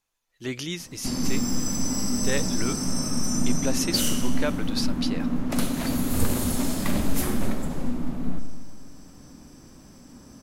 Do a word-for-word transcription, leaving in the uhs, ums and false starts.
L'église est citée dès le et placée sous le vocable de saint Pierre.